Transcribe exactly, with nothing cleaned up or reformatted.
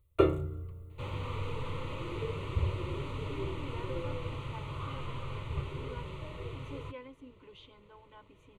Sociales, incluyendo una piscina.